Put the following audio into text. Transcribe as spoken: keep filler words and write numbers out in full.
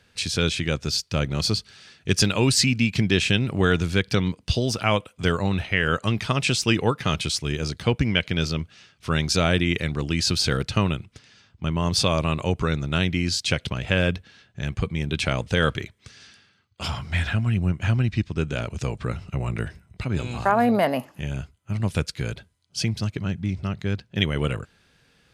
She says she got this diagnosis. It's an O C D condition where the victim pulls out their own hair unconsciously or consciously as a coping mechanism for anxiety and release of serotonin. My mom saw it on Oprah in the nineties, checked my head, and put me into child therapy. Oh, man, how many women, how many people did that with Oprah, I wonder? Probably a lot. Probably many. Yeah. I don't know if that's good. Seems like it might be not good. Anyway, whatever.